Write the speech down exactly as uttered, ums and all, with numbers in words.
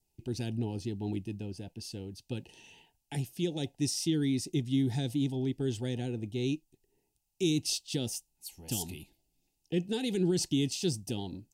ad nauseum when we did those episodes, but I feel like this series, if you have Evil Leapers right out of the gate, it's just it's risky. Dumb. It's not even risky. It's just dumb.